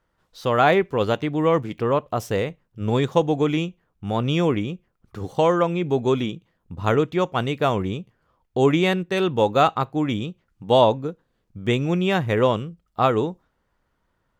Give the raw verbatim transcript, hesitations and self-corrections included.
চৰাইৰ প্ৰজাতিবোৰৰ ভিতৰত আছে নৈশ বগলী, মণিয়ৰি, ধূসৰৰঙী বগলী, ভাৰতীয় পানীকাউৰী, অৰিয়েণ্টেল বগা akuৰি বগ, বেঙুনীয়া হেৰন আৰু